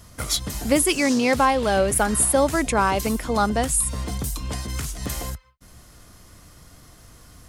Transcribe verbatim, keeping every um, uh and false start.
Visit your nearby Lowe's on Silver Drive in Columbus